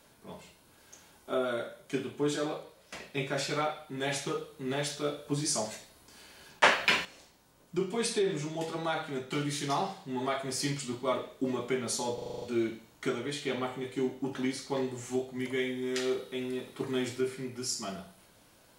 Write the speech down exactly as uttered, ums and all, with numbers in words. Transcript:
Pronto. Uh, que depois ela encaixará nesta, nesta posição. Depois temos uma outra máquina tradicional, uma máquina simples de colar uma pena só de cada vez, que é a máquina que eu utilizo quando vou comigo em, em torneios de fim de semana.